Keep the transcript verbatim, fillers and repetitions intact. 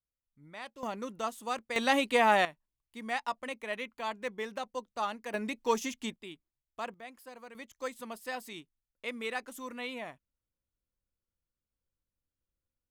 ਮੈਂ ਤੁਹਾਨੂੰ ਦਸ ਵਾਰ ਪਹਿਲਾਂ ਹੀ ਕਿਹਾ ਹੈ ਕਿ ਮੈਂ ਆਪਣੇ ਕ੍ਰੈਡਿਟ ਕਾਰਡ ਦੇ ਬਿੱਲ ਦਾ ਭੁਗਤਾਨ ਕਰਨ ਦੀ ਕੋਸ਼ਿਸ਼ ਕੀਤੀ ਪਰ ਬੈਂਕ ਸਰਵਰ ਵਿੱਚ ਕੋਈ ਸਮੱਸਿਆ ਸੀ। ਇਹ ਮੇਰਾ ਕਸੂਰ ਨਹੀਂ ਹੈ!